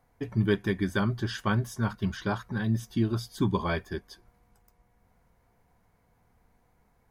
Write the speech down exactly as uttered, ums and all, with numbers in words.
Selten wird der gesamte Schwanz nach dem Schlachten eines Tieres zubereitet.